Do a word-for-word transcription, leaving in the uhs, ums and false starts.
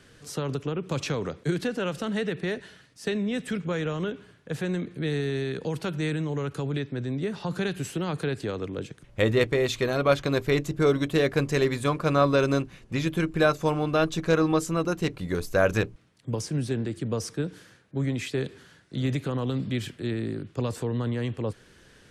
sardıkları paçavra. Öte taraftan H D P'ye sen niye Türk bayrağını efendim e, ortak değerin olarak kabul etmedin diye hakaret üstüne hakaret yağdırılacak. H D P eş genel başkanı F tipi örgüte yakın televizyon kanallarının Dijitürk platformundan çıkarılmasına da tepki gösterdi. Basın üzerindeki baskı bugün işte yedi kanalın bir e, platformdan yayın platformu